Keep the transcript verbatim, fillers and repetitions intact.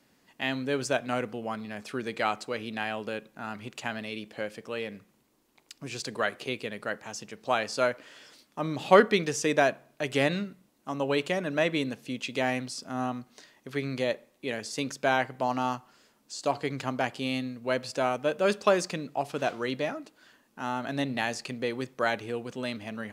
And there was that notable one, you know, through the guts where he nailed it, um, hit Caminiti perfectly, and it was just a great kick and a great passage of play. So I'm hoping to see that again on the weekend, and maybe in the future games. Um, if we can get, you know, Sinks back, Bonner, Stocker can come back in, Webster, th those players can offer that rebound. Um, and then Naz can be with Brad Hill, with Liam Henry